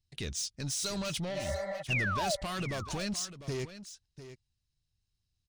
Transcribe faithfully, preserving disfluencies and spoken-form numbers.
and so much more. And the best part about Quince, they